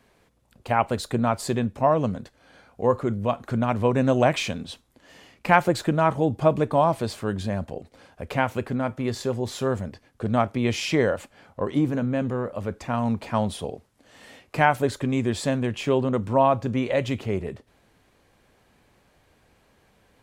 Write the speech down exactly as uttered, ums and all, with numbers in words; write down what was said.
Catholics could not sit in Parliament or could, could not vote in elections. Catholics could not hold public office, for example. A Catholic could not be a civil servant, could not be a sheriff, or even a member of a town council. Catholics could neither send their children abroad to be educated,